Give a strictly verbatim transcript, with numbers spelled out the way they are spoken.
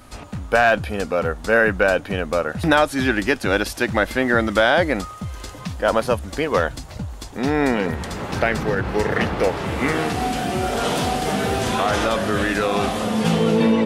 Bad peanut butter, very bad peanut butter. Now it's easier to get to. I just stick my finger in the bag and got myself some peanut butter. Mmm, time for a burrito. Mm. I love burritos.